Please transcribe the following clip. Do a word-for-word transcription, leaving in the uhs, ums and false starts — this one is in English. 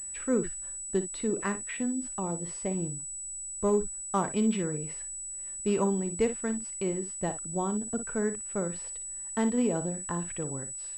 Truth, the two actions are the same. Both are injuries. The only difference is that one occurred first and the other afterwards.